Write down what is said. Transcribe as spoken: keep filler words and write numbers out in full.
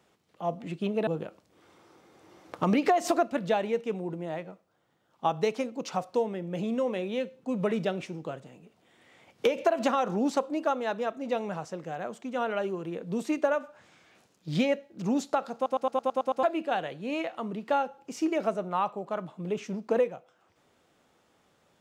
आप यकीन करें क्या अमेरिका इस वक्त फिर जारियत के मूड में आएगा। आप देखेंगे कुछ हफ्तों में, महीनों में ये कोई बड़ी जंग शुरू कर जाएंगे। एक तरफ जहां रूस अपनी कामयाबियां अपनी जंग में हासिल कर रहा है, उसकी जहां लड़ाई हो रही है, दूसरी तरफ ये रूस ताकतवर भी कर रहा है। ये अमेरिका इसीलिए गजबनाक होकर हमले शुरू करेगा